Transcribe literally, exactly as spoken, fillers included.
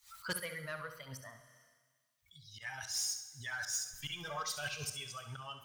Could they remember things then? Yes, yes. Being that our specialty is like non